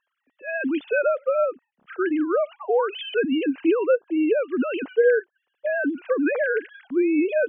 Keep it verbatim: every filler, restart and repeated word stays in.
And we set up a pretty rough course in the infield at the Verdun Fair. And from there, we uh,